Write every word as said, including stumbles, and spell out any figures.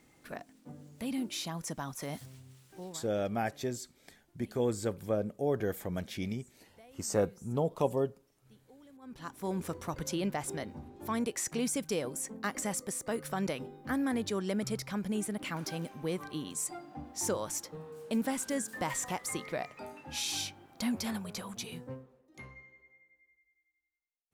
They don't shout about it. Uh, matches because of an order from Mancini. He said, no covered. The all-in-one platform for property investment. Find exclusive deals, access bespoke funding, and manage your limited companies and accounting with ease. Sourced. Investors' best kept secret. Shh, don't tell them we told you.